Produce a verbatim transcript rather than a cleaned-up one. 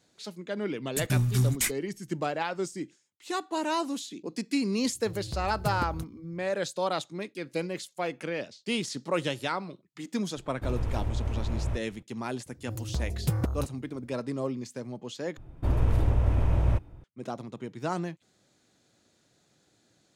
Ξαφνικά είναι όλοι. Μαλάκα, τι θα μου στερήσεις την παράδοση. Ποια παράδοση? Ότι τι νίστευες σαράντα μέρες τώρα, ας πούμε, και δεν έχεις φάει κρέας? Τι είσαι, προγιαγιά μου? Πείτε μου, σας παρακαλώ, ότι κάποιος από σας νηστεύει και μάλιστα και από σεξ. Τώρα θα μου πείτε με την καραντίνα όλοι νηστεύουμε από σεξ. Με τα άτομα τα οποία πηδάνε.